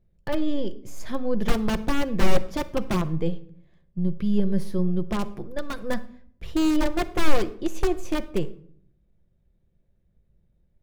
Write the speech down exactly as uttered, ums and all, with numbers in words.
ꯑꯩ ꯁꯃꯨꯗ꯭ꯔ ꯃꯄꯥꯟꯗ ꯆꯠꯄ ꯄꯥꯝꯗꯦ꯫ ꯅꯨꯄꯤ ꯑꯃꯁꯨꯡ ꯅꯨꯄꯥ ꯄꯨꯝꯅꯃꯛꯅ ꯐꯤ ꯑꯃꯠꯇ ꯏꯁꯦꯠ ꯁꯦꯠꯇꯦ꯫